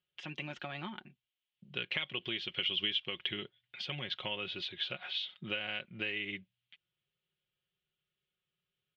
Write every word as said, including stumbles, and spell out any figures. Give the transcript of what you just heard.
something was going on. The Capitol Police officials we spoke to in some ways call this a success, that they